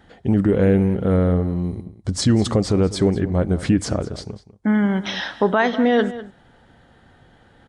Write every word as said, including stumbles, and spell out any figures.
individuellen ähm, Beziehungskonstellationen eben halt eine Vielzahl ist. Ne? Mhm. Wobei ich mir